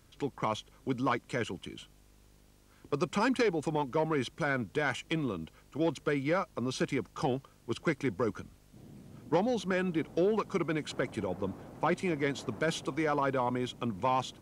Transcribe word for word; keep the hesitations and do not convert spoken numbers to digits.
crust with light casualties. But the timetable for Montgomery's planned dash inland towards Bayeux and the city of Caen was quickly broken. Rommel's men did all that could have been expected of them, fighting against the best of the Allied armies and vast